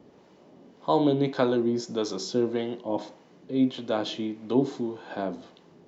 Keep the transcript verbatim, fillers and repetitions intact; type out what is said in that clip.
How Many Calories Does A Serving of Agedashi Dofu Have